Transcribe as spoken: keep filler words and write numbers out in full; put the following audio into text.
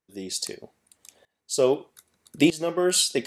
these two. So these numbers, they